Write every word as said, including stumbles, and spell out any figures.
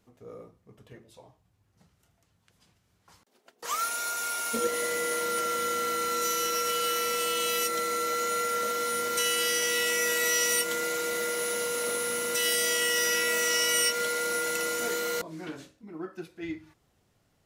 with the with the table saw. So I'm gonna I'm gonna rip this bait